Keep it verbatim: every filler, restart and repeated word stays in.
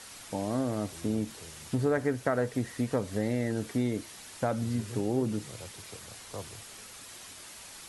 fã, assim. Não sou daquele cara que fica vendo, que sabe de tudo. Tá bom.